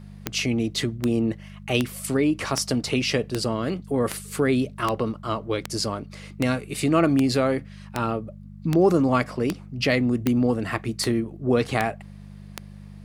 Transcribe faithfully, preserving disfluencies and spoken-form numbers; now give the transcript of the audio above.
opportunity to win a free custom t-shirt design or a free album artwork design. Now, if you're not a muso, uh, more than likely, Jaden would be more than happy to work out